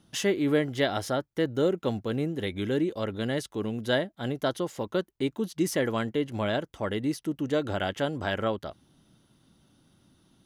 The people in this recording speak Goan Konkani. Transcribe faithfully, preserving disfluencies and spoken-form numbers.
अशे इव्हँट जे आसात ते दर कंपनीन रेग्युलरी ऑर्गनायज करूंक जाय आनी ताचो फकत एकूच डिसऍडव्हान्टेज म्हळ्यार थोडे दीस तूं तुज्या घराच्यान भायर रावता.